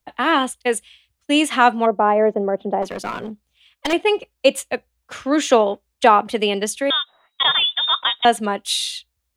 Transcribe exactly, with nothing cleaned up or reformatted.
asked is, please have more buyers and merchandisers on. And I think it's a crucial job to the industry as much